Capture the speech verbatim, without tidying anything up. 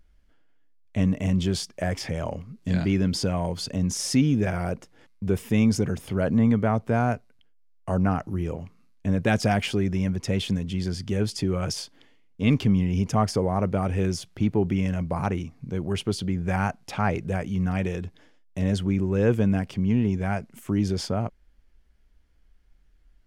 and and just exhale and yeah. be themselves and see that the things that are threatening about that are not real. And that that's actually the invitation that Jesus gives to us in community. He talks a lot about his people being a body, that we're supposed to be that tight, that united. And as we live in that community, that frees us up.